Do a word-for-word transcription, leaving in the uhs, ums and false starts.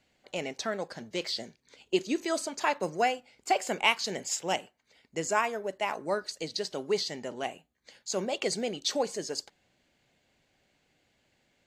and internal conviction. If you feel some type of way, take some action and slay. Desire without works is just a wish and delay. So make as many choices as possible.